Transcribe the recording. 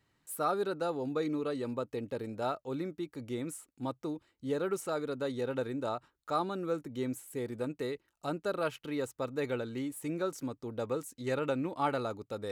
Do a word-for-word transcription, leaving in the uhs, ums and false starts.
ಸಾವಿರದ ಒಂಬೈನೂರ ಎಂಬತ್ತೆಂಟರಿಂದ Olympic games ಮತ್ತು ಎರಡು ಸಾವಿರದ ಎರಡರಿಂದ ಕಾಮನ್ವೆಲ್ತ್ ಗೇಮ್ಸ್ ಸೇರಿದಂತೆ ಅಂತಾರಾಷ್ಟ್ರೀಯ ಸ್ಪರ್ಧೆಗಳಲ್ಲಿ ಸಿಂಗಲ್ಸ್ ಮತ್ತು ಡಬಲ್ಸ್ ಎರಡನ್ನೂ ಆಡಲಾಗುತ್ತದೆ.